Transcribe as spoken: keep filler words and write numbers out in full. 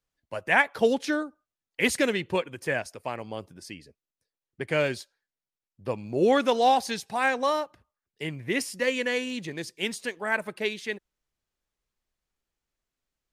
But that culture, it's going to be put to the test the final month of the season. Because the more the losses pile up in this day and age and this instant gratification,